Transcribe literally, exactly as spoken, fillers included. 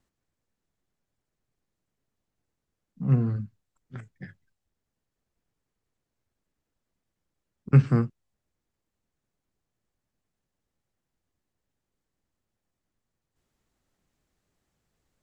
Mm, ok. Ujú.